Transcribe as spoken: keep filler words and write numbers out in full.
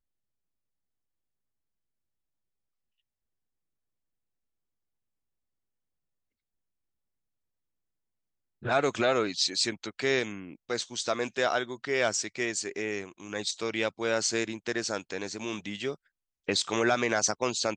Claro, claro, y si- siento que mm, pues justamente algo que hace que ese, eh, una historia pueda ser interesante en ese mundillo es como la amenaza constante